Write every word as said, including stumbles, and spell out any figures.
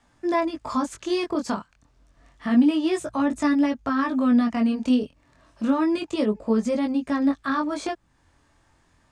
आम्दानी खस्किएको छ! हामीले यस अडचानलाई पार गर्नाका निम्ति रणनीतिहरू खोजेर निकाल्न आवश्यक